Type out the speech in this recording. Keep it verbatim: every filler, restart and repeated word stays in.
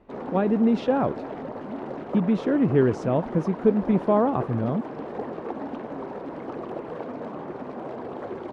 Why didn't he shout? He'd be sure to hear himself, because he couldn't be far off, you know.